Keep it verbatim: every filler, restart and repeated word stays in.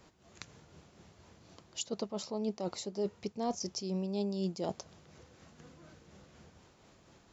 что то пошло не так все до пятнадцати и меня не едят